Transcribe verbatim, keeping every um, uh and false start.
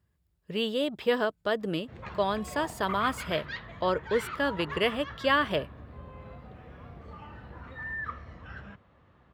ऋयेभ्यः पद में कौन सा समास है और उसका विग्रह क्या है?